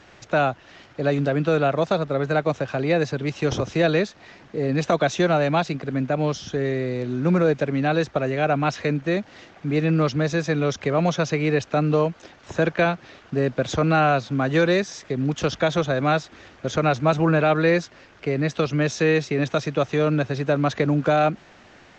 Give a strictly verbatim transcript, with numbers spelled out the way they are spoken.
Está el Ayuntamiento de Las Rozas a través de la Concejalía de Servicios Sociales. En esta ocasión, además, incrementamos eh, el número de terminales para llegar a más gente. Vienen unos meses en los que vamos a seguir estando cerca de personas mayores, que en muchos casos, además, personas más vulnerables que en estos meses y en esta situación necesitan más que nunca